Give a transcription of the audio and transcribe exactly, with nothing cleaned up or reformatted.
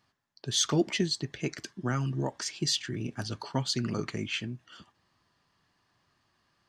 The sculptures depict Round Rock's history as a crossing location.